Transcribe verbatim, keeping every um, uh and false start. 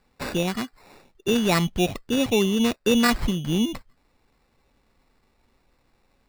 ayant pour héroïne Emma Fielding.